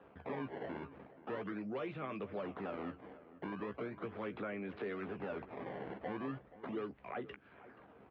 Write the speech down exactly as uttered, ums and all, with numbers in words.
Probably right on the white line. You don't think the white line is there, is it now? Maybe? You're right.